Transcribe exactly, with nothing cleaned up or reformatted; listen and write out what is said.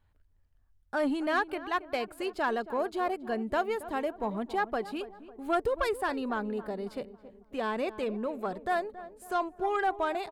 અહીંના કેટલાક ટેક્સી ચાલકો જ્યારે ગંતવ્ય સ્થળે પહોંચ્યા પછી વધુ પૈસાની માંગણી કરે છે, ત્યારે તેમનું વર્તન સંપૂર્ણપણે